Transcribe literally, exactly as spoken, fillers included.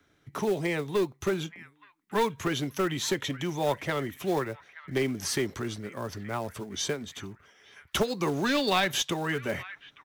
Cool Hand Luke prison, Road Prison thirty-six in Duval County, Florida, name of the same prison that Arthur Malafert was sentenced to, told the real-life story of the